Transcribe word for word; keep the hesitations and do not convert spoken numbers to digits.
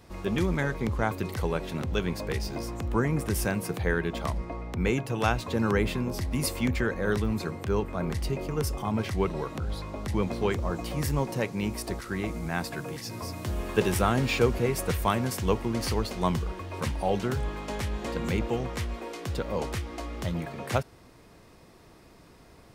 The new American Crafted collection at Living Spaces brings the sense of heritage home. Made to last generations, these future heirlooms are built by meticulous Amish woodworkers who employ artisanal techniques to create masterpieces. The designs showcase the finest locally sourced lumber, from alder to maple to oak, and you can custom